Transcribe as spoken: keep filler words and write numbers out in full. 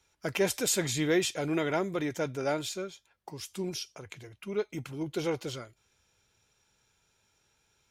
Aquesta s'exhibeix en una gran varietat de danses, costums, arquitectura i productes artesans.